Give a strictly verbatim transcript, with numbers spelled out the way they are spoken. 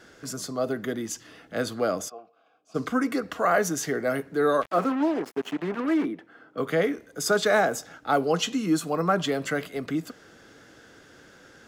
and some other goodies as well. So some pretty good prizes here. Now, there are other rules that you need to read, okay? Such as, I want you to use one of my Jamtrack M P three.